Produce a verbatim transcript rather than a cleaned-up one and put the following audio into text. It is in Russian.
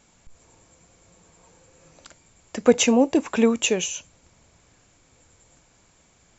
ты почему ты включишь